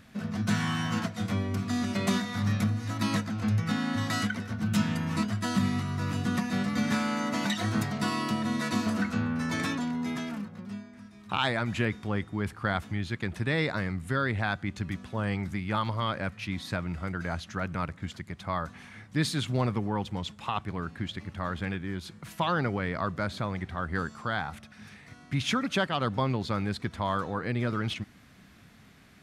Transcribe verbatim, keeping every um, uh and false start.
Hi, I'm Jake Blake with Craft Music, and today I am very happy to be playing the Yamaha F G seven hundred S Dreadnought acoustic guitar. This is one of the world's most popular acoustic guitars, and it is far and away our best-selling guitar here at Craft. Be sure to check out our bundles on this guitar or any other instrument